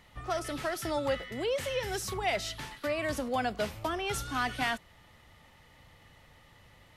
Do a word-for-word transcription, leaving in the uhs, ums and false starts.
Close and personal with Wheezy and the Swish, creators of one of the funniest podcasts.